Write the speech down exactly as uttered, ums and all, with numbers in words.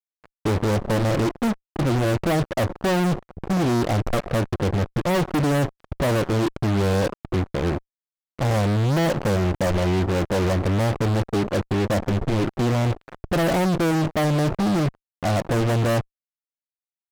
Video format is your class of phone, T V, and pop culture business device video directly to your speakers. I am not joined by my usual day random Martin this week as he is up in P H D land, but I am joined by my team, uh, Boy Wonder,